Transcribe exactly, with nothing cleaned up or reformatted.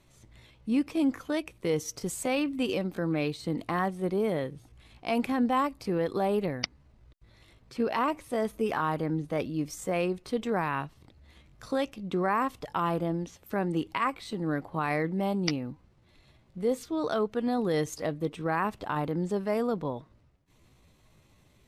You can click this to save the information as it is and come back to it later. To access the items that you've saved to draft, click Draft Items from the Action Required menu. This will open a list of the draft items available.